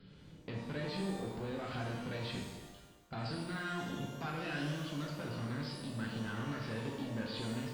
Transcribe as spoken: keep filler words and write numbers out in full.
el precio o puede bajar el precio. Hace una, un par de años unas personas imaginaron hacer inversiones